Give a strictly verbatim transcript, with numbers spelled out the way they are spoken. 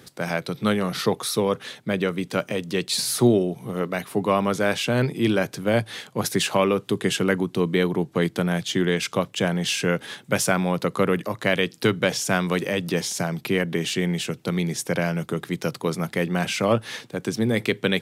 Tehát ott nagyon sokszor megy a vita egy-egy szó megfogalmazásán, illetve azt is hallottuk, és a legutóbbi Európai Tanácsi Ülés kapcsán is beszámoltak arra, hogy akár egy többes szám vagy egyes szám kérdésén is ott a miniszterelnökök vitatkoznak egymással. Tehát ez mindenképpen egy